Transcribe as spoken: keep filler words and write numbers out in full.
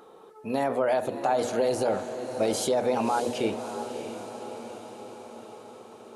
Never advertise razor by shaving a monkey.